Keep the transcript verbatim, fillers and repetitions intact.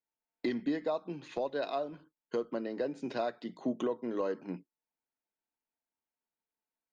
Im Biergarten vor der Alm hört man den ganzen Tag die Kuhglocken läuten.